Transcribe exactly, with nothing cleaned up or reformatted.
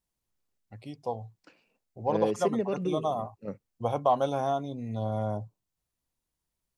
اكيد طبعا. وبرضه آه، حاجه من سيبني الحاجات اللي برضو. انا آه. بحب اعملها، يعني ان